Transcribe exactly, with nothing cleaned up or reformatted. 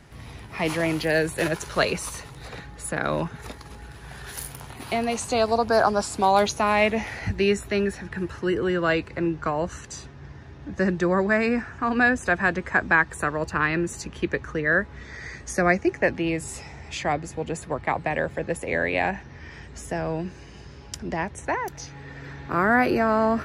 hydrangeas in its place. So, and they stay a little bit on the smaller side. These things have completely like engulfed the doorway almost. I've had to cut back several times to keep it clear. So I think that these shrubs will just work out better for this area. So that's that. All right, y'all.